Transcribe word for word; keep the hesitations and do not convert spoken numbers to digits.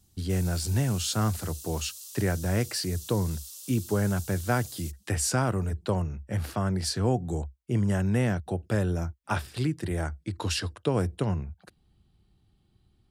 για ένας νέος άνθρωπος τριάντα έξι ετών ή που ένα παιδάκι τεσσάρων ετών εμφάνισε όγκο ή μια νέα κοπέλα αθλήτρια είκοσι οκτώ ετών.